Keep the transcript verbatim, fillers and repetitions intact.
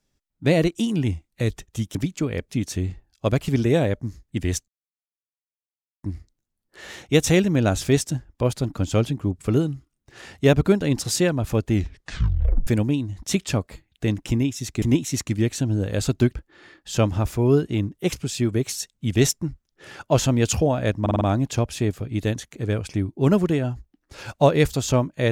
Hvad er det egentlig, at de video-app de er til, og hvad kan vi lære af dem i Vesten? Jeg talte med Lars Feste, Boston Consulting Group forleden. Jeg er begyndt at interessere mig for det fænomen TikTok, den kinesiske, kinesiske virksomhed er så dygtig, som har fået en eksplosiv vækst i Vesten, og som jeg tror, at mange topchefer i dansk erhvervsliv undervurderer. Og eftersom at